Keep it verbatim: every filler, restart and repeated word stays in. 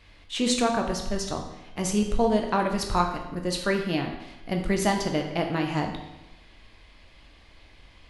She struck up his pistol as he pulled it out of his pocket with his free hand and presented it at my head.